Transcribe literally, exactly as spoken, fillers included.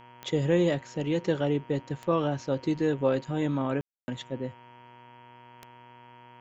چهرهی اکثریت قریب به اتفاق اساتید واحدهای معارف دانشکده